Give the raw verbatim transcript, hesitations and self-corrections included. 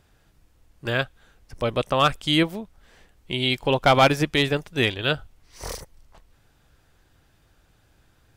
né? Você pode botar um arquivo e colocar vários I Ps dentro dele, né?